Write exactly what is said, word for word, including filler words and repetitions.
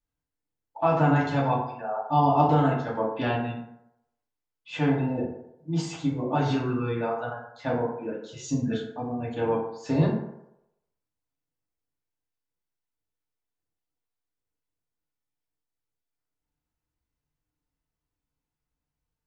Adana kebap ya. Ama Adana kebap yani şöyle mis gibi acılı böyle Adana kebap ya. Kesindir Adana kebap. Senin?